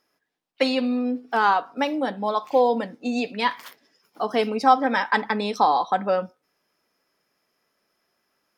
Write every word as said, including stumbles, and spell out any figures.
ธีมเอ่อแม่งเหมือนโมร็อกโกเหมือนอียิปต์เงี้ยโอเคมึงชอบใช่ไหมอันอันนี้ขอคอนเฟิร์ม